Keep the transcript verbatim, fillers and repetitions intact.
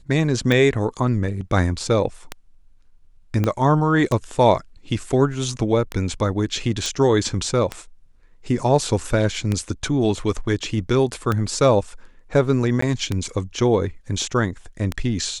Man is made or unmade by himself. In the armory of thought, he forges the weapons by which he destroys himself. He also fashions the tools with which he builds for himself heavenly mansions of joy and strength and peace.